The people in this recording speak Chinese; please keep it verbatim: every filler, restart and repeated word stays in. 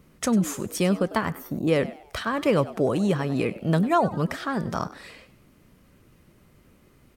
政府间和大企业它这个博弈哈、啊，也能让我们看到